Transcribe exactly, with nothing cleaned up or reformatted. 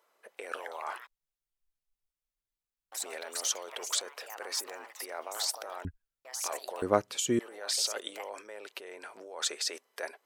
eroa. Mielenosoitukset presidenttiä vastaan alkoivat Syyriassa jo melkein vuosi sitten.